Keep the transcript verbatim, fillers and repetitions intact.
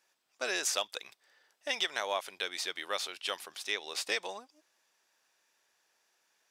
but it is something. And given how often W C W wrestlers jump from stable to stable,